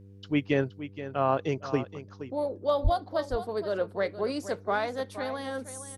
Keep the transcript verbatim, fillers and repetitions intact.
weekend, weekend uh, in Cleveland. Uh, in Cleveland. Well, well, one question before we go to break. Were you surprised at Trey Lance